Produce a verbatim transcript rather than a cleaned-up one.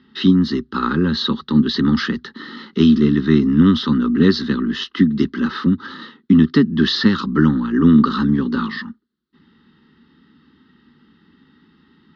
fines et pâles, sortant de ses manchettes, et il élevait, non sans noblesse, vers le stuc des plafonds, une tête de cerf blanc à longue ramure d'argent.